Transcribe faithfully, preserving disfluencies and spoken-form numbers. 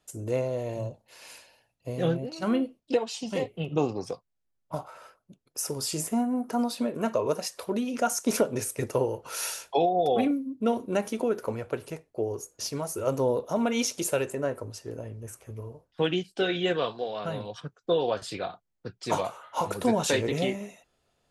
すね。でも、うえー、ちなみんに、でも自然、はい。うん、どうぞどうぞ。あ、そう、自然楽しめる。なんか私鳥が好きなんですけど、鳥おー、の鳴き声とかもやっぱり結構します。あの、あんまり意識されてないかもしれないんですけど。鳥といえばもうあの、はい。白頭鷲が、こっちあ、は、もう絶白頭鷲。対的、ええ